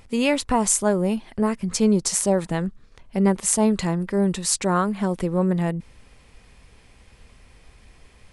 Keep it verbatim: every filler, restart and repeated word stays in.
The years passed slowly, and I continued to serve them, and at the same time grew into a strong, healthy womanhood.